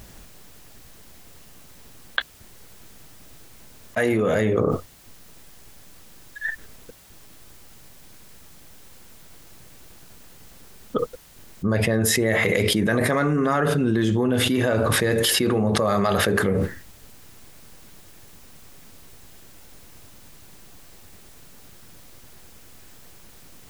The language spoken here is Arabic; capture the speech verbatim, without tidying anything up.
ايوه ايوه. مكان سياحي اكيد. انا كمان عارف ان لشبونة فيها كافيهات كتير ومطاعم على فكرة.